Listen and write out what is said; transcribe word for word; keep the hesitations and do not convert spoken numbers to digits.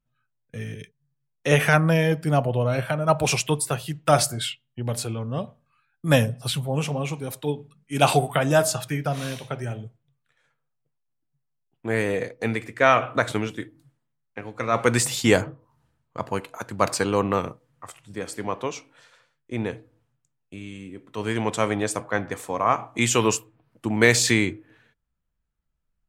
Ε, έχανε, την από τώρα, έχανε ένα ποσοστό της ταχύτητάς της η Μπαρτσελόνα. Ναι, θα συμφωνήσω μαζί σου ότι αυτό, η ραχοκοκαλιά της αυτή ήταν το κάτι άλλο. Ε, ενδεικτικά, εντάξει, νομίζω ότι έχω κρατάω πέντε στοιχεία από την Μπαρτσελόνα αυτού του διαστήματος. Είναι η, το δίδυμο Τσάβι Ινιέστα που κάνει διαφορά, η είσοδος του Μέση